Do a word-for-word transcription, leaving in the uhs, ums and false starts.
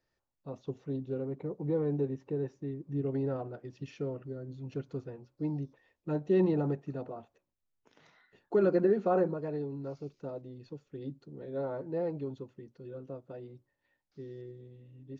a soffriggere, perché ovviamente rischieresti di rovinarla, che si sciolga in un certo senso. Quindi la tieni e la metti da parte. Quello che devi fare è magari una sorta di soffritto, ma neanche un soffritto, in realtà fai, eh,